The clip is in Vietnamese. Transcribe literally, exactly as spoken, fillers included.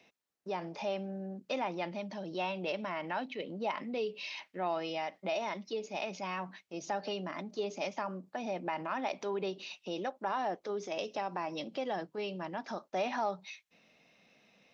dành thêm ý là dành thêm thời gian để mà nói chuyện với ảnh đi, rồi, à, để ảnh chia sẻ là sao. Thì sau khi mà ảnh chia sẻ xong, có thể bà nói lại tôi đi, thì lúc đó là tôi sẽ cho bà những cái lời khuyên mà nó thực tế hơn.